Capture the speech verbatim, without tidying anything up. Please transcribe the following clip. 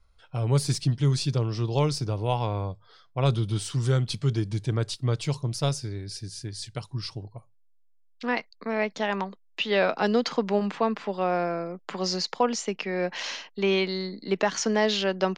Euh, moi, c'est ce qui me plaît aussi dans le jeu de rôle, c'est d'avoir, euh, voilà, de, de soulever un petit peu des, des thématiques matures comme ça, c'est, c'est, c'est super cool, je trouve, quoi. Ouais, ouais, ouais, carrément. Puis euh, un autre bon point pour, euh, pour The Sprawl, c'est que les, les personnages d'un